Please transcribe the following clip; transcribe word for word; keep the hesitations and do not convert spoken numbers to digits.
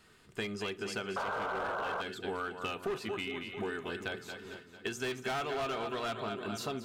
things like the seven C P Warrior Blade decks or the four C P Warrior Blade decks is they've got a lot of overlap on, in some